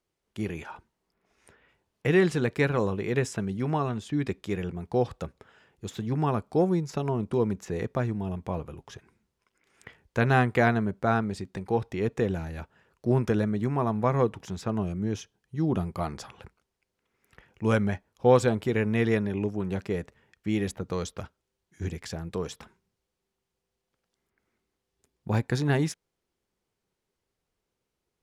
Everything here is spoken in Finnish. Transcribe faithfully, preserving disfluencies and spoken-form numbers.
kirjaa. Edellisellä kerralla oli edessämme Jumalan syytekirjelmän kohta, jossa Jumala kovin sanoin tuomitsee epäjumalan palveluksen. Tänään käännämme päämme sitten kohti etelää ja kuuntelemme Jumalan varoituksen sanoja myös Juudan kansalle. Luemme Hosean kirjan neljännen luvun jakeet viisitoista yhdeksäntoista. Vaikka sinä is-